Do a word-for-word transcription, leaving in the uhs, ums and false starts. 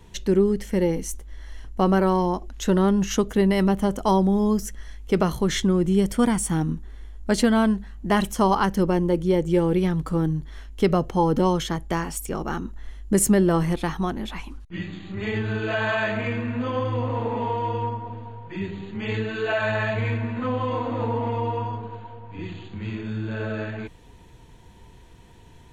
درود فرست و مرا چنان شکر نعمتت آموز که به خوشنودی تو رسم و چنان در طاعت و بندگیت یاریم کن که با پاداشت دست یابم. بسم الله الرحمن الرحیم. بسم الله النور، بسم الله النور، بسم الله